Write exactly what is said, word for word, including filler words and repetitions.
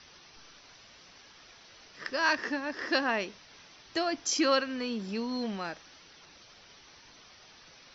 ха-ха-хай, то черный юмор.